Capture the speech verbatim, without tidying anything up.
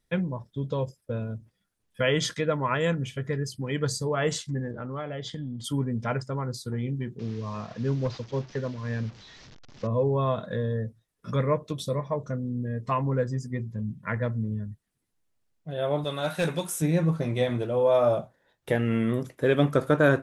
محطوطة في في عيش كده معين، مش فاكر اسمه ايه، بس هو عيش من الانواع العيش السوري. انت عارف طبعا السوريين بيبقوا ليهم وصفات كده معينة. فهو آه، جربته بصراحة وكان طعمه لذيذ جدا، عجبني يعني. هي برضه انا اخر بوكس جيبه كان جامد، اللي هو كان تقريبا كانت قطعة